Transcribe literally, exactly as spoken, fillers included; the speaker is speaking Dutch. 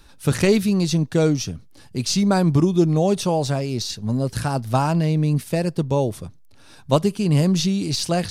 Vergeving is een keuze. Ik zie mijn broeder nooit zoals hij is, want dat gaat waarneming verre te boven. Wat ik in hem zie is slechts